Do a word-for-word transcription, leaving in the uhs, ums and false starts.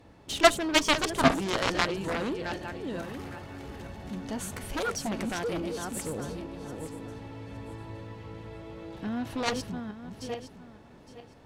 Schlossen, in welche Richtung wir lang wollen. Das gefällt mir gerade nicht so. Ah, vielleicht... vielleicht